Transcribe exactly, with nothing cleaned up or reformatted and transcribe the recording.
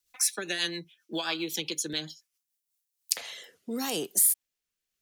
for then why you think it's a myth. Right.